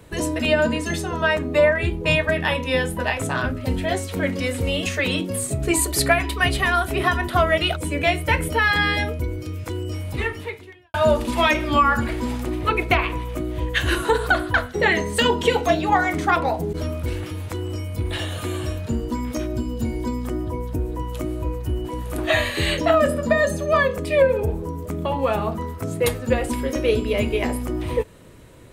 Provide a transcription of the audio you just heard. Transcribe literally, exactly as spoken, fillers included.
This video, these are some of my very favorite ideas that I saw on Pinterest for Disney treats. Please subscribe to my channel if you haven't already. See you guys next time. Get a picture. Oh, fine, Mark. Look at that. That is so cute, but you are in trouble. That was the best one too. Oh well, save the best for the baby, I guess.